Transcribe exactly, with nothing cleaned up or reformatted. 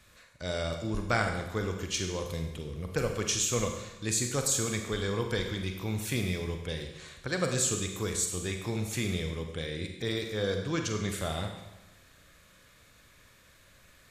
uh, urbana, quello che ci ruota intorno, però poi ci sono le situazioni, quelle europee, quindi i confini europei. Parliamo adesso di questo, dei confini europei, e uh, due giorni fa